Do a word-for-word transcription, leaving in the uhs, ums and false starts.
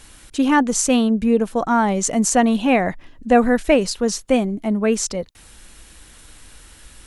She had the same beautiful eyes and sunny hair, though her face was thin and wasted.